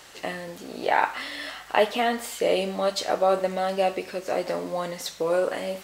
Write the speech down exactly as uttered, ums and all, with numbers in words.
And yeah, I can't say much about the manga because I don't want to spoil anything.